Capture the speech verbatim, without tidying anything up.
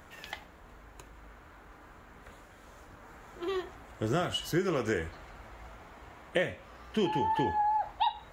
Znaš, si vidjela gdje je? E, tu, tu, tu.